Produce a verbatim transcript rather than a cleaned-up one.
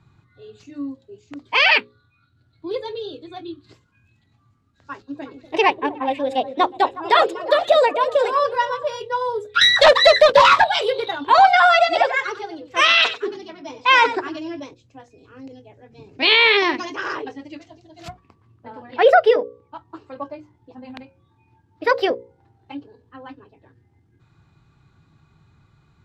A shoe. A shoe. Ah! Please let me. Just let me. Fine. I'm trying. Okay, fine. I'll, I'll let you escape. No, don't. Don't. Don't kill her. Don't kill her. Oh, Grandma Pig knows. Don't, don't, don't, don't. No way. You did that. Oh, no. I didn't do that. I'm killing you. Ah! I'm going to get revenge. Ah! I'm getting revenge. Trust me. I'm going to get revenge. Ah! I'm going to die. Uh, oh, you're so cute. Oh, for the both days? Yeah, someday, someday. You're so cute. Thank you. I like my character.